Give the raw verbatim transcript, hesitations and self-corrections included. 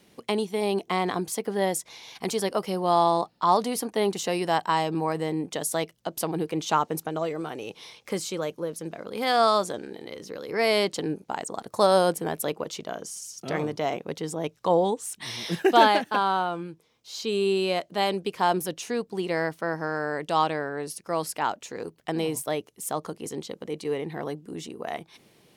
anything and I'm sick of this. And she's like, okay, well, I'll do something to show you that I'm more than just like someone who can shop and spend all your money, because she like lives in Beverly Hills and is really rich and buys a lot of clothes, and that's like what she does during oh. the day, which is like goals. But um, she then becomes a troop leader for her daughter's Girl Scout troop, and they oh. like sell cookies and shit, but they do it in her like bougie way.